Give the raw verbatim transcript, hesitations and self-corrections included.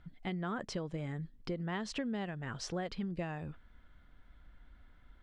and not till then did Master Meadow Mouse let him go.